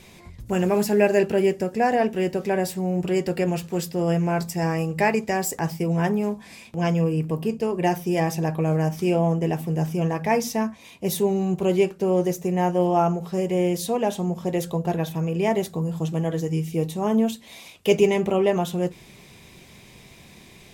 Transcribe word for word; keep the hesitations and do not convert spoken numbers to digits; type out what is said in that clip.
Bueno, vamos a hablar del proyecto Clara. El proyecto Clara es un proyecto que hemos puesto en marcha en Cáritas hace un año, un año y poquito, gracias a la colaboración de la Fundación La Caixa. Es un proyecto destinado a mujeres solas o mujeres con cargas familiares, con hijos menores de dieciocho años, que tienen problemas sobre